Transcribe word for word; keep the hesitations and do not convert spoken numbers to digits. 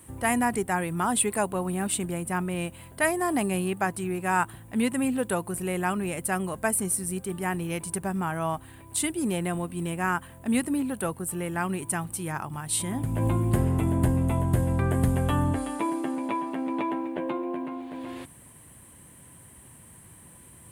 တိုင်းသားဒေသတွေမှာရွေးကောက်ပွဲဝင်ရောက်ရှင်ပြိုင်ကြမဲ့တိုင်းသားနိုင်ငံရေးပါတီတွေကအမျိုးသမီးလွှတ်တော်ကိုယ်စားလှယ်လောင်းတွေရဲ့အကြောင်းကိုအပတ်စဉ်စူးစီးတင်ပြနေတဲ့ဒီတစ်ပတ်မှာတော့ချင်းပြည်နယ်နဲ့မွန်ပြည်နယ်ကအမျိုးသမီးလွှတ်တော်ကိုယ်စားလှယ်လောင်းတွေအကြောင်းကြည့်ရအောင်ပါရှင်